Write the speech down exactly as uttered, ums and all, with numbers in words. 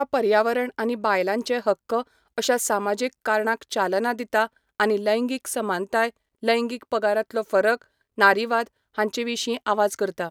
पर्यावरण आनी बायलांचे हक्क अशा सामाजीक कारणांक चालना दिता आनी लैंगीक समानताय, लैंगीक पगारांतलो फरक, नारीवाद हांचे विशीं आवाज करता.